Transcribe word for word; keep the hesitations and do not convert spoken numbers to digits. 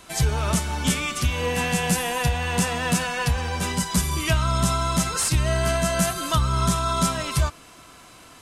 这一天，让血脉